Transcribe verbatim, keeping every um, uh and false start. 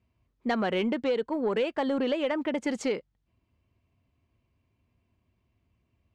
நம்ம ரெண்டு பேருக்கும் ஒரே கல்லூரியில இடம் கிடைச்சிருச்சு.